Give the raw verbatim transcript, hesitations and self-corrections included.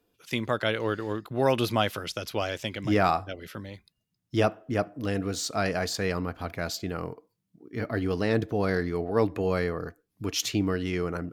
theme park I, or, or World was my first. That's why I think it might yeah. be that way for me. Yep. Yep. Land was, I, I say on my podcast, you know, are you a land boy? Are you a world boy? Or which team are you? And I'm,